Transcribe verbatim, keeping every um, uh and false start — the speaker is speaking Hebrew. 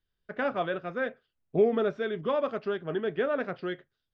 ככה, ואין לך זה, הוא מנסה לפגוע בך טרק, ואני מגן עליך טרק.